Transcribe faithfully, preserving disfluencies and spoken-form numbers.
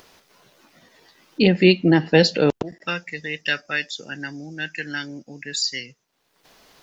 Ihr Weg nach Westeuropa gerät dabei zu einer monatelangen Odyssee.